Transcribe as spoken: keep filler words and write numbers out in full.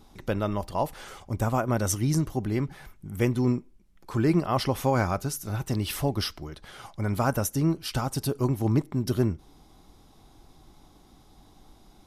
Bändern noch drauf. Und da war immer das Riesenproblem, wenn du einen Kollegen Arschloch vorher hattest, dann hat der nicht vorgespult. Und dann war das Ding, startete irgendwo mittendrin.